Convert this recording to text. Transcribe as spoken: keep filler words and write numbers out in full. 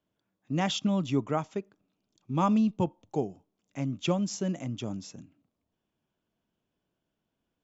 National Geographic, Mamy Poko and Johnson and Johnson